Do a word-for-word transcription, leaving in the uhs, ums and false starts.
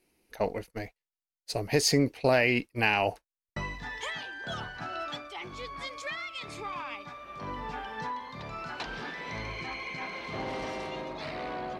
Cult with me. So I'm hitting play now. Hey, look! A Dungeons and Dragons ride!